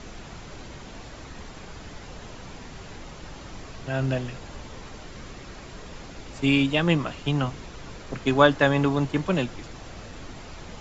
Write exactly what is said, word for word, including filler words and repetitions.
Ándale. Sí, ya me imagino. Porque igual también hubo un tiempo en el que